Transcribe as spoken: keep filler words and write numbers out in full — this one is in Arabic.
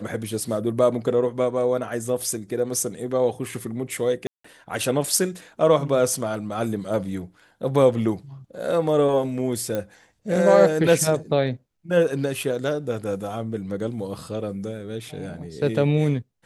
ما بحبش اسمع دول بقى. ممكن اروح بقى, بقى وانا عايز افصل كده مثلا ايه بقى، واخش في المود شويه كده عشان افصل، اروح بقى اسمع المعلم ابيو، بابلو، آه، مروان موسى، ايه رأيك آه، في ناس. الشهاب طيب؟ نا- ناشئ. لا ده ده ده عامل مجال مؤخرا ده يا باشا، آه، يعني ايه. ستاموني.